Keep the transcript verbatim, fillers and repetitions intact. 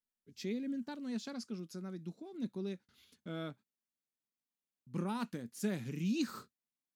Чи елементарно, я ще раз кажу, це навіть духовне, коли е, брате, це гріх